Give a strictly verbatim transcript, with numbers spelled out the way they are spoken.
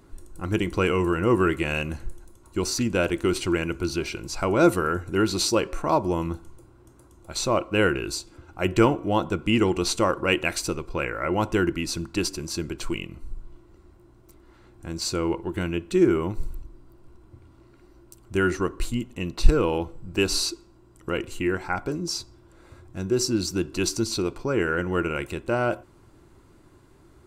I'm hitting play over and over again, you'll see that it goes to random positions. However, there is a slight problem. I saw it, there it is. I don't want the beetle to start right next to the player. I want there to be some distance in between. And so what we're going to do, there's repeat until this right here happens. And this is the distance to the player. And where did I get that?